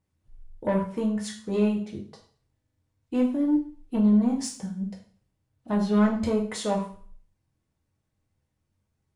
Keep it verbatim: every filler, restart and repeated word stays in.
or things created, even in an instant, as one takes off